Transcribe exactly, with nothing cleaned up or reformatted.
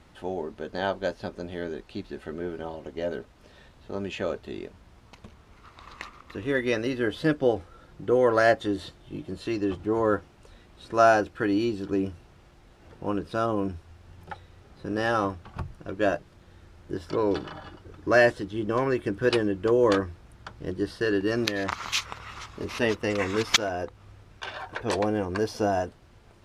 forward, but now I've got something here that keeps it from moving all together. So let me show it to you. So here again, these are simple door latches. You can see this drawer slides pretty easily on its own. So now I've got this little latch that you normally can put in a door and just set it in there. And same thing on this side. Put one in on this side